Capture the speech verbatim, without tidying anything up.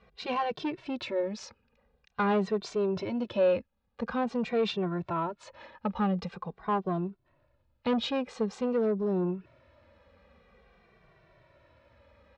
She had acute features, eyes which seemed to indicate the concentration of her thoughts upon a difficult problem, and cheeks of singular bloom.